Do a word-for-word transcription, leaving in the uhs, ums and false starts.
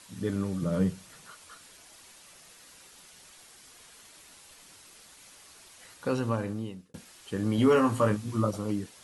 del nulla. Eh. Cosa fare? Niente. Cioè il migliore a non fare nulla sono io.